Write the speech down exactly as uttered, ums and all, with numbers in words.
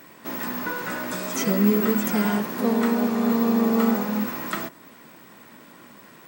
Till you look at for